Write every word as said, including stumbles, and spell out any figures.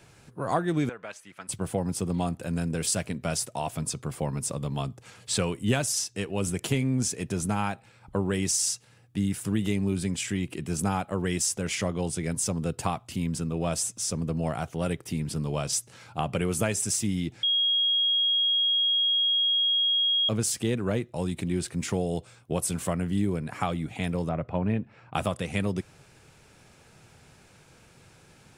were arguably their best defensive performance of the month, and then their second best offensive performance of the month. So yes, it was the Kings. It does not erase the three-game losing streak. It does not erase their struggles against some of the top teams in the West, some of the more athletic teams in the West. Uh, but it was nice to see of a skid, right? All you can do is control what's in front of you and how you handle that opponent. I thought they handled the